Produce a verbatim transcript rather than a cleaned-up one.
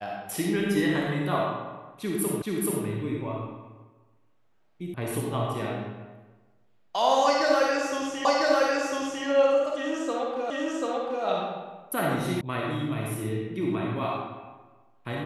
啊，情人节还没到，就送就送玫瑰花，一还送到家里。哦，越来越熟悉，哦，越来越熟悉了，这到底是什么歌？这是什么歌啊？在你心买衣买鞋又买袜，还